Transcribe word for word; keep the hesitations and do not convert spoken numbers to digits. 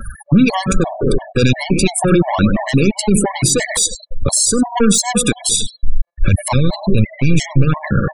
We are told that in eighteen forty-one and eighteen forty-six, a similar substance had found in Asia Minor